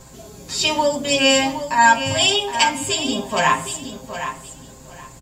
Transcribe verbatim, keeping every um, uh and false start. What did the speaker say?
She will be uh, playing and singing for us.